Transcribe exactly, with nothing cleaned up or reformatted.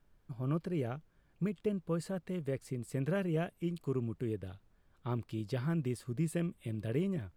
ᱦᱚᱱᱚᱛ ᱨᱮᱭᱟᱜ ᱢᱤᱫᱴᱮᱱ ᱯᱚᱭᱥᱟ ᱛᱮ ᱣᱮᱠᱥᱤᱱ ᱥᱮᱸᱫᱽᱨᱟ ᱨᱮᱭᱟᱜ ᱤᱧ ᱠᱩᱨᱩᱢᱩᱴᱩᱭᱮᱫᱟ, ᱟᱢ ᱠᱤ ᱡᱟᱦᱟᱱ ᱫᱤᱥᱦᱩᱫᱤᱥᱮᱢ ᱮᱢ ᱫᱟᱲᱮᱭᱟᱹᱧᱟ ?